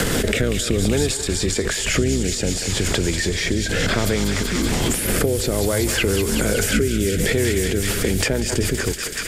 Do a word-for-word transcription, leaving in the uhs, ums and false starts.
The Council of Ministers is extremely sensitive to these issues, having fought our way through a three-year period of intense difficulty.